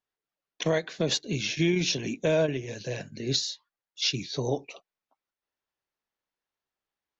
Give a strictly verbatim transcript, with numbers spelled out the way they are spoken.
Breakfast is usually earlier than this, she thought.